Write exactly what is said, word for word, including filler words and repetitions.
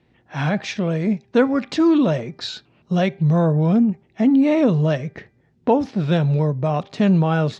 Actually, there were two lakes, Lake Merwin and Yale Lake. Both of them were about ten miles